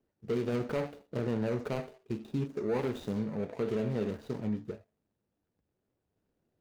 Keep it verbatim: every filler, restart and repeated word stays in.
Dave Alcott, Ellen Alcott et Keith Watterson ont produit la version Amiga.